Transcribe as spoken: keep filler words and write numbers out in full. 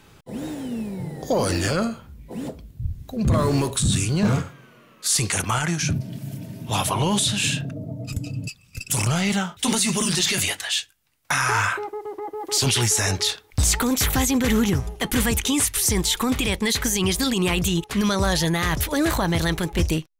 Olha, comprar uma cozinha, cinco armários, lava-louças, torneira. Então, mas e o barulho das gavetas? Ah, são deslizantes. Descontos que fazem barulho. Aproveite quinze por cento de desconto direto nas cozinhas da linha I D, numa loja, na app ou em leroy merlin ponto pt.